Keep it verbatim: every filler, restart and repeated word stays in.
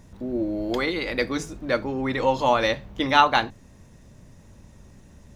โอ้ยเดี๋ยวกูเดี๋ยวกูวิดีโอคอลเลยกินข้าวกัน